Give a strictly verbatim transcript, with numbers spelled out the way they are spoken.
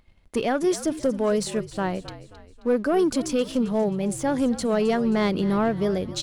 The eldest of the boys replied, "We're going to take him home and sell him to a young man in our village.